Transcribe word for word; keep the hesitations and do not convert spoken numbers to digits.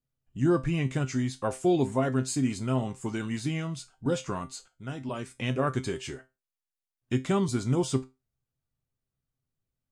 European countries are full of vibrant cities known for their museums, restaurants, nightlife, and architecture. It comes as no surprise